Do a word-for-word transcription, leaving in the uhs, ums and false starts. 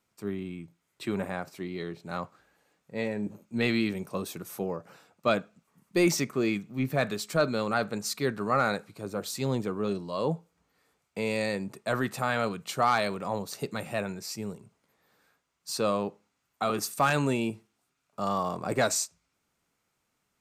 three, two and a half, three years now, and maybe even closer to four. But basically, we've had this treadmill, and I've been scared to run on it because our ceilings are really low, and every time I would try, I would almost hit my head on the ceiling. So I was finally, um, I guess,